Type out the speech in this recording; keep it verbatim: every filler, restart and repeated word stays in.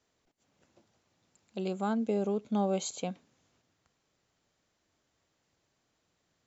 ливан бейрут новости